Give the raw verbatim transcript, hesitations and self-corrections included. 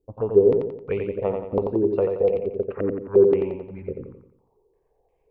Until then, we became mostly associated with the Prince Herbean community.